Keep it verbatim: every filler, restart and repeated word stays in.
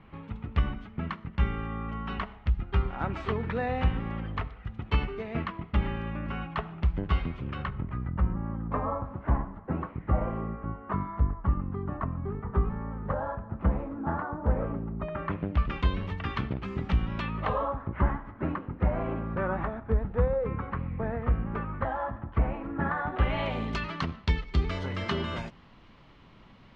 I'm so glad, yeah. Oh, happy face, love came my way. Oh, happy day, said a happy day, when love came my way.